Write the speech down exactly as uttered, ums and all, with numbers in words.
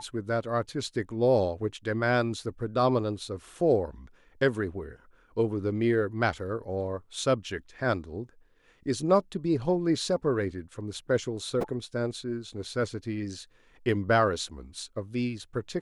with that artistic law which demands the predominance of form everywhere over the mere matter or subject handled, is not to be wholly separated from the special circumstances, necessities, embarrassments of these particular